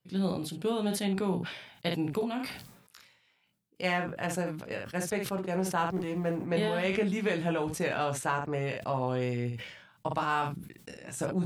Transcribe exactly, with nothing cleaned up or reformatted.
virkeligheden, som du har været med til at indgå, er den god nok? Ja, altså respekt for, at du gerne vil starte med det, men, men yeah. må jeg ikke alligevel have lov til at starte med at, øh, at bare altså,